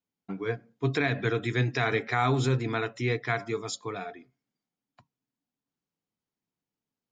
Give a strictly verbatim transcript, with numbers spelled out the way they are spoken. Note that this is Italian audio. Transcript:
sangue potrebbero diventare causa di malattie cardiovascolari.